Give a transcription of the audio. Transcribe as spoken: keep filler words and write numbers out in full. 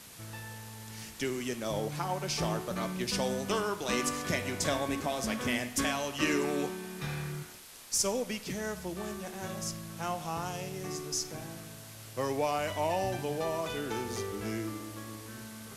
Do you know how to sharpen up your shoulder blades? Can you tell me, cause I can't tell you? So be careful when you ask, how high is the sky? Or why all the water is blue?